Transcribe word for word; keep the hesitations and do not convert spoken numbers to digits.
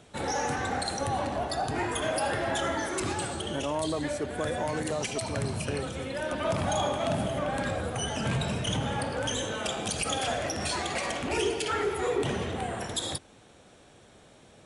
And all of them should play, all of y'all should play the same thing.